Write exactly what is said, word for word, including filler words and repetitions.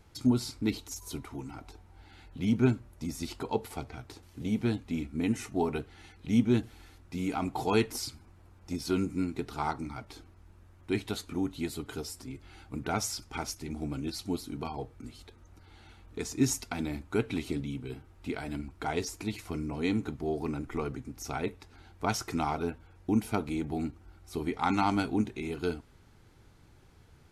nichts zu tun hat. Liebe, die sich geopfert hat. Liebe, die Mensch wurde. Liebe, die am Kreuz die Sünden getragen hat. Durch das Blut Jesu Christi. Und das passt dem Humanismus überhaupt nicht. Es ist eine göttliche Liebe, die einem geistlich von Neuem geborenen Gläubigen zeigt, was Gnade und Vergebung sowie Annahme und Ehre